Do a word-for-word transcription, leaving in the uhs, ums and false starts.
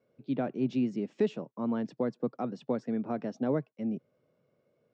Bookie dot A G is the official online sportsbook of the Sports Gaming Podcast Network and the